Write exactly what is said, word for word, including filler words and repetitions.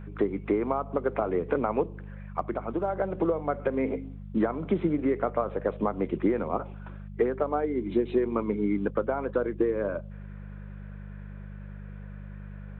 තේමාත්මක තලයට. නමුත් අපිට හඳුනා ගන්න පුළුවන් මට්ටමේ යම් කිසි විදිහේ කතා සැකස්මක් මේකේ තියෙනවා. ඒ තමයි විශේෂයෙන්ම මෙහි ඉන්න ප්‍රධාන චරිතය